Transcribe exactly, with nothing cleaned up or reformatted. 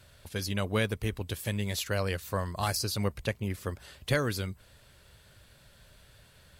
As you know, we're the people defending Australia from ISIS and we're protecting you from terrorism.